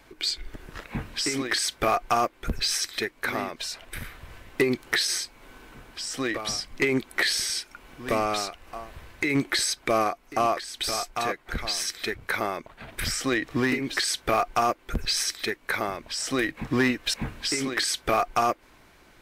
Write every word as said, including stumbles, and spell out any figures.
Oops. Ink spot up, stick comps. Inks. Sleeps. Inks. Ba. Ink spot up, stick stick comp. Sleep. Ink spot up, stick comp. Sleep. Leaps. Ink spot up.